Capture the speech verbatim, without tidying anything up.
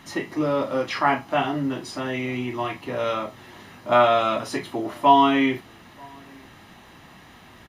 particular uh, trad pattern, let's say like uh, uh, a six four five,